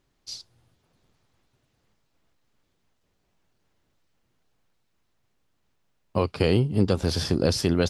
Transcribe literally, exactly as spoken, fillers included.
Ok, entonces es, sil- es silvestre.